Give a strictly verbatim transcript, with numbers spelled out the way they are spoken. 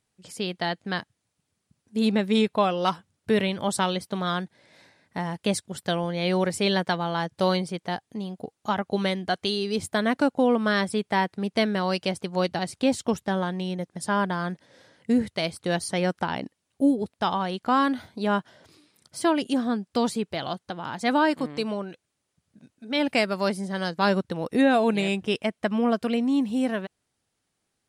siitä, että mä viime viikolla pyrin osallistumaan keskusteluun ja juuri sillä tavalla, että toin sitä niin kuin argumentatiivista näkökulmaa ja sitä, että miten me oikeasti voitaisiin keskustella niin, että me saadaan yhteistyössä jotain uutta aikaan. Ja se oli ihan tosi pelottavaa. Se vaikutti mun, melkeinpä voisin sanoa, että vaikutti mun yöuniinkin, että mulla tuli niin hirveä